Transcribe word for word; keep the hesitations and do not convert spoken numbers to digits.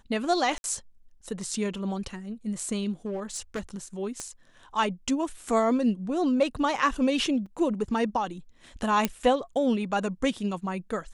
Nevertheless, said the Sieur de la Montaigne, in the same hoarse, breathless voice, I do affirm, and will make my affirmation good with my body, that I fell only by the breaking of my girth.